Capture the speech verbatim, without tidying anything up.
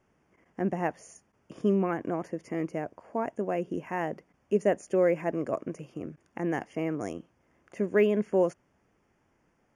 And perhaps he might not have turned out quite the way he had if that story hadn't gotten to him and that family to reinforce